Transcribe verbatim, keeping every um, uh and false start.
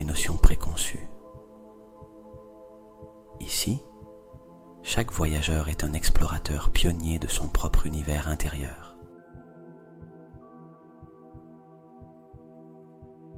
les notions préconçues. Ici, chaque voyageur est un explorateur pionnier de son propre univers intérieur.